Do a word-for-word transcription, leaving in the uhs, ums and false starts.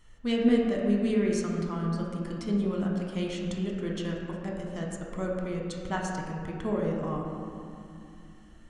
We admit that we weary sometimes of the continual application to literature of epithets appropriate to plastic and pictorial art.